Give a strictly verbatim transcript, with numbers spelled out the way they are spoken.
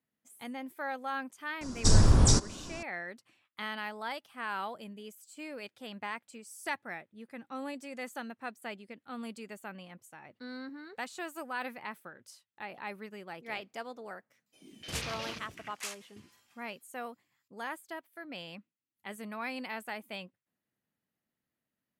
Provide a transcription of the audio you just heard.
And then for a long time, they were, they were shared. And I like how in these two, it came back to separate. You can only do this on the pub side. You can only do this on the imp side. Mm-hmm. That shows a lot of effort. I, I really like right, it. Right, double the work for only half the population. Right. So last up for me, as annoying as I think